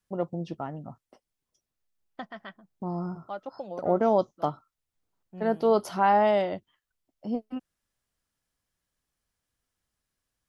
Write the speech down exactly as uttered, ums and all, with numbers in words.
동물의 범주가 아닌 것 같아. 와, 아, 조금 어려울 수 있어. 어려웠다. 음, 그래도 잘